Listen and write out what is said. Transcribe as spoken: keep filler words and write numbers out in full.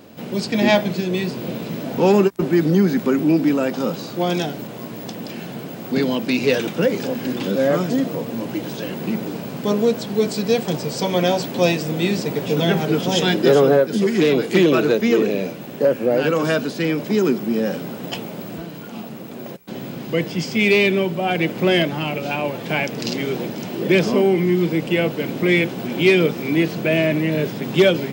What's going to happen to the music? Oh, there'll be music, but it won't be like us. Why not? We won't be here to play it. We'll be the same people. We won't be the same people. But what's what's the difference if someone else plays the music, if they learn how to play it? They don't have the same feelings that we have. That's right. They don't have the same feelings we have. But you see, there ain't nobody playing how to our type of music. This old music here been played for years, and this band here is together.